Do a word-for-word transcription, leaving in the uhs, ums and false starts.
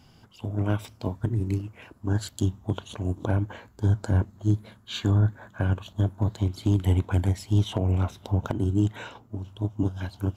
Seolah token ini meskipun sumpam, tetapi sure harusnya potensi daripada si Solar token ini untuk menghasilkan